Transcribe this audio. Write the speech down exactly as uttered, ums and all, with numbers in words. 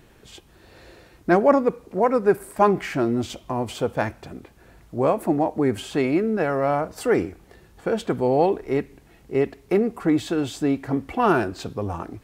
Now, what are the, what are the functions of surfactant? Well, from what we've seen, there are three. First of all, it, it increases the compliance of the lung.